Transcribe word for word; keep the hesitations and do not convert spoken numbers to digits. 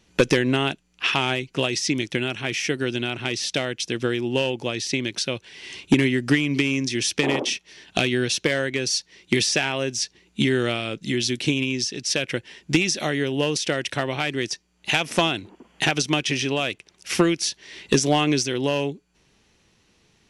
but they're not high glycemic. They're not high sugar. They're not high starch. They're very low glycemic. So, you know, your green beans, your spinach, uh, your asparagus, your salads, your uh, your zucchinis, et cetera. These are your low-starch carbohydrates. Have fun. Have as much as you like. Fruits, as long as they're low